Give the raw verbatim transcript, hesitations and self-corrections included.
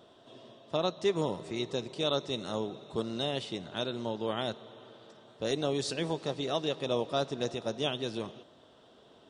فرتبه في تذكرة أو كناش على الموضوعات، فإنه يسعفك في أضيق الأوقات التي قد يعجز